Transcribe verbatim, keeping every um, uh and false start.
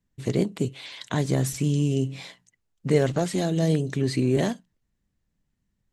diferente. Allá sí, de verdad se habla de inclusividad.